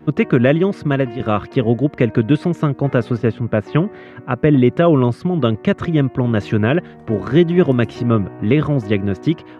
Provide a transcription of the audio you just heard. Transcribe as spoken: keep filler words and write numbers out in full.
Notez que l'Alliance Maladies Rares, qui regroupe quelques deux cent cinquante associations de patients, appelle l'État au lancement d'un quatrième plan national pour réduire au maximum l'errance diagnostique